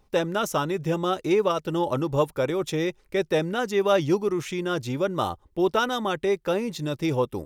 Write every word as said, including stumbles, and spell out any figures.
તેમના સાનિધ્યમાં એ વાતનો અનુભવ કર્યો છે કે તેમના જેવા યુગઋષિના જીવનમાં પોતાના માટે કંઈ જ નથી હોતું.